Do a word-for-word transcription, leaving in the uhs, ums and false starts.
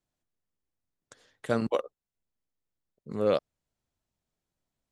كان بر...